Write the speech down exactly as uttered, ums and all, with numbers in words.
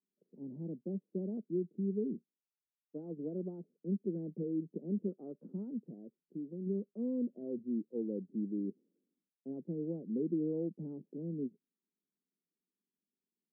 on how to best set up your T V. Browse Letterboxd's Instagram page to enter our contest to win your own L G OLED T V. And I'll tell you what, maybe your old pal Slim is